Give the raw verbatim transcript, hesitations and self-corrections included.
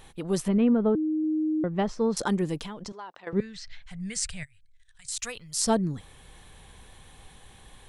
It was the name of those vessels under the Count de la Pérouse had miscarried. I straightened suddenly.